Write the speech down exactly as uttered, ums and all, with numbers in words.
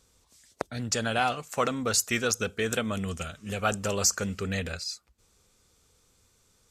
En general foren bastides de pedra menuda, llevat de les cantoneres.